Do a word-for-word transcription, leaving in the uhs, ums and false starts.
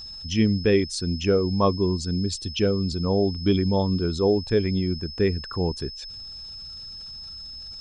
Jim Bates and Joe Muggles and Mister Jones and old Billy Monders all telling you that they had caught it.